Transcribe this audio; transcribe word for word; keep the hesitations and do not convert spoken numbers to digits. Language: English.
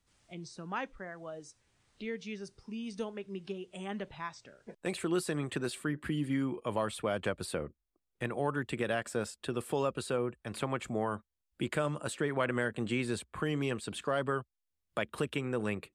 And so my prayer was, dear Jesus, please don't make me gay and a pastor. Thanks for listening to this free preview of our Swag episode. In order to get access to the full episode and so much more, become a Straight White American Jesus premium subscriber by clicking the link